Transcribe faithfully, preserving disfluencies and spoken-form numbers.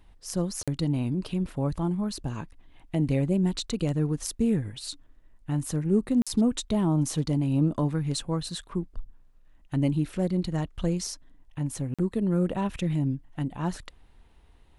So Sir Daname came forth on horseback, and there they met together with spears. And Sir Lucan smote down Sir Daname over his horse's croup. And then he fled into that place, and Sir Lucan rode after him, and asked